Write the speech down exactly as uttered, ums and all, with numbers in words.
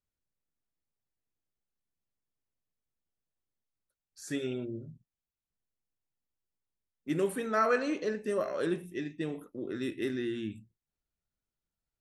Sim. E no final ele, ele tem, o- ele, ele tem o, o- ele, ele